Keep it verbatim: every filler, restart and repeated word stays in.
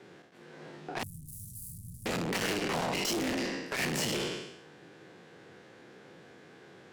Ein Gerät profitiert, kann sich